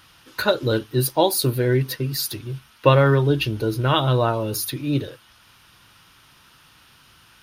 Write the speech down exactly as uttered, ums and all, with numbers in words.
Cutlet is also very tasty, but our religion does not allow us to eat it.